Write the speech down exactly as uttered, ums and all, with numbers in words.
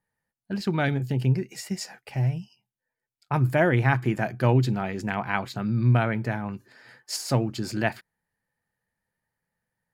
a little moment thinking, is this okay? I'm very happy that GoldenEye is now out and I'm mowing down soldiers left.